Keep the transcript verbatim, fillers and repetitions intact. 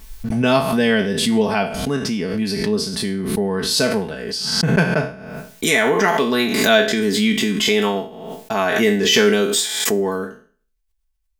enough there that you will have plenty of music to listen to for several days. Yeah, we'll drop a link uh, to his YouTube channel uh, in the show notes for